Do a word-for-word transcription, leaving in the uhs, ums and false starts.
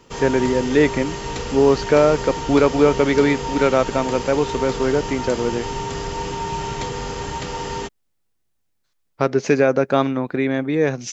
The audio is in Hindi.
चल रही है, लेकिन वो उसका कब पूरा पूरा कभी कभी पूरा रात काम करता है, वो सुबह सोएगा तीन चार बजे। हद से ज्यादा काम नौकरी में भी है, हद